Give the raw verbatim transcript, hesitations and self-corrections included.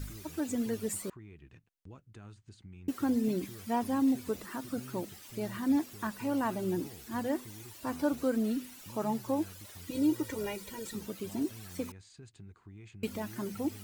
हाफोरजों लोगोसे सिखननि राजा मुकुट हाफोरखौ देरहानो आखायाव लादोंमोन आरो पाथरगढ़नि खरंखौ बिनि बुथुमनाय धोन सम्पतिजों बिटा खानखौ